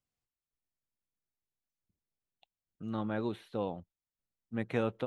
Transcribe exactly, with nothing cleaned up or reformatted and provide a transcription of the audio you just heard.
No me gustó. Me quedó